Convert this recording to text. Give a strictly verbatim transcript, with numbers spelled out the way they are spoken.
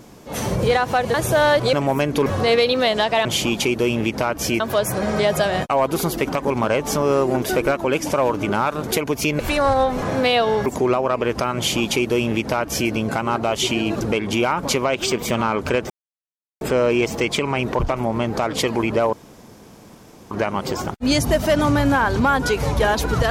Era foarte frumoasă. În momentul de eveniment la care am... și cei doi invitații am fost în viața mea. Au adus un spectacol măreț, un spectacol extraordinar, cel puțin primul meu. Cu Laura Bretan și cei doi invitații din Canada și Belgia. Ceva excepțional. Cred că este cel mai important moment al Cerbului de Aur de anul acesta. Este fenomenal, magic, chiar aș putea